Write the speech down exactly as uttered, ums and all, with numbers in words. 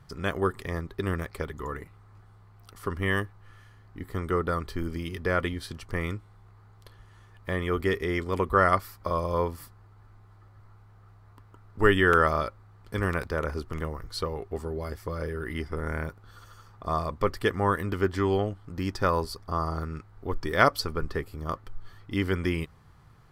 the network and internet category. From here you can go down to the data usage pane, and you'll get a little graph of where your uh, internet data has been going, so over Wi-Fi or Ethernet. Uh, but to get more individual details on what the apps have been taking up, even the